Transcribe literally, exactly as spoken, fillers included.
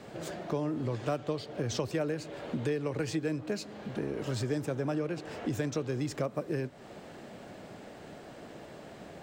con los datos eh, sociales de los residentes, de residencias de mayores y centros de discapacidad. Eh,